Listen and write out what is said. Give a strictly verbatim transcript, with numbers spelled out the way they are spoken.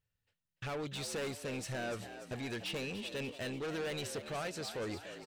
How would you say things have, have either changed, and, and were there any surprises for you?